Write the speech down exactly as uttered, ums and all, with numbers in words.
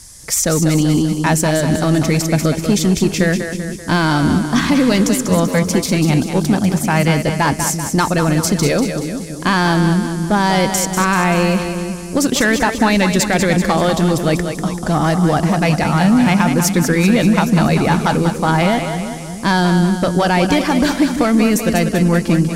so many as an elementary special education teacher. Um, I went to school for teaching and ultimately decided that that's not what I wanted to do. Um, but I wasn't sure at that point. I just graduated college and was like, oh God, what have I done? I have this degree and have no idea how to apply it. Um, but what I did have going for me is that I'd been working